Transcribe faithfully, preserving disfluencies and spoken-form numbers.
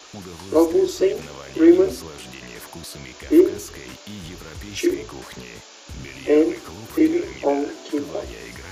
удовольствие соревнований, наслаждение вкусами кавказской и европейской кухни, бильярдный клуб «Пирамида», твоя игра.